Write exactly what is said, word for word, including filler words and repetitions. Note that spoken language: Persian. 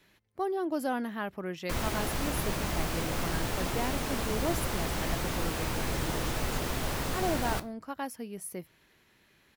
بنیانگذاران هر پروژه کاغذهای سفید تهیه می‌کنند تا درک درستی از هدف پروژه داشته باشند. علاوه بر اون کاغذهای سفید